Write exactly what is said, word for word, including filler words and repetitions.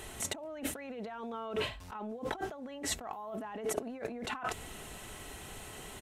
It's totally free to download. Um, we'll put the links for all of that. It's your, your top